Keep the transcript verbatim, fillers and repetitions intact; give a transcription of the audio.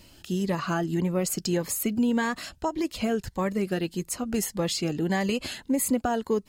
केरा हाल university of सिडनीमा public health पढ्दै गरेकी छब्बीस वर्षीय लुनाले मिस नेपालको